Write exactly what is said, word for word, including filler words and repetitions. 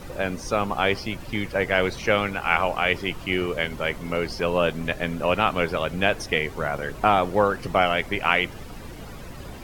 and some I C Q, like I was shown how I C Q and like Mozilla and, and oh not Mozilla, Netscape rather, uh, worked by like the I